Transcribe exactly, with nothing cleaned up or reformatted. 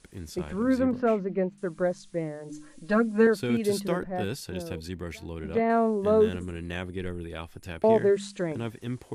inside. They threw themselves against their breastbands, dug their so feet into the path. So to start this, I just have ZBrush loaded up, down, and then I'm going to navigate over to the Alpha tab all here, their strength. And I've imported